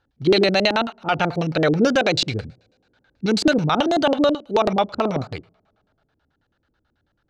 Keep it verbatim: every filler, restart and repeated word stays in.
गेलेनाया आधा घन्टायावनो जागायसिगोन। नोंसोर मानो दाबो वार्म आप खालामाखै?